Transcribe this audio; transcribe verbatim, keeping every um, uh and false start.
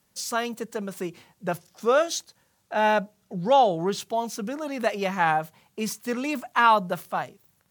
saying to Timothy, the first uh, role, responsibility that you have is to live out the faith.